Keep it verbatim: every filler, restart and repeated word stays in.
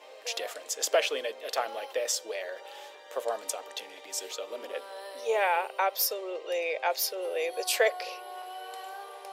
huge difference, especially in a, a time like this where performance opportunities are so limited. Yeah, absolutely, absolutely. The trick